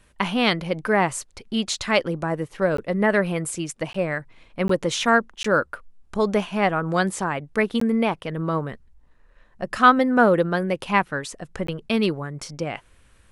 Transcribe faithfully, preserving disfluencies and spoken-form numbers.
A hand had grasped each tightly by the throat, another hand seized the hair, and with a sharp jerk pulled the head on one side, breaking the neck in a moment. A common mode among the Kaffirs of putting anyone to death.